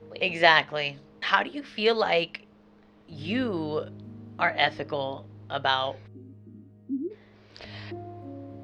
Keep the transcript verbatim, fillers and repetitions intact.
Exactly. How do you feel like you are ethical about